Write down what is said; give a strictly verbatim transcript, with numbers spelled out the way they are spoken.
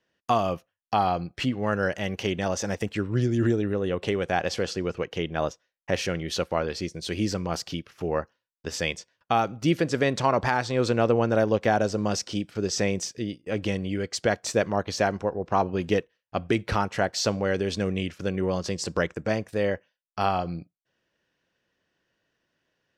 of um, Pete Werner and Caden Ellis. And I think you're really, really, really okay with that, especially with what Caden Ellis has shown you so far this season. So he's a must keep for the Saints. Uh, defensive end, Tano Passanio is another one that I look at as a must keep for the Saints. Again, you expect that Marcus Davenport will probably get a big contract somewhere. There's no need for the New Orleans Saints to break the bank there. Um,